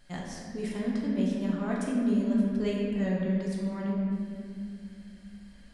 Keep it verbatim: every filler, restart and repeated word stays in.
Yes, we found him making a hearty meal of plate powder this morning.